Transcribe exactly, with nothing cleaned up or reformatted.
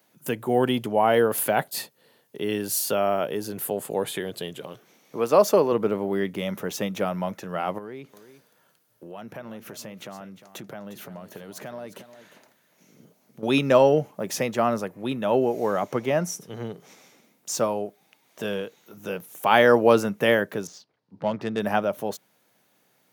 the Gordy Dwyer effect is uh, is in full force here in Saint John. It was also a little bit of a weird game for Saint John Moncton rivalry. One penalty for Saint John, two penalties for Moncton. It was kind of like we know, like Saint John is like we know what we're up against. Mm-hmm. So the the fire wasn't there because Moncton didn't have that full.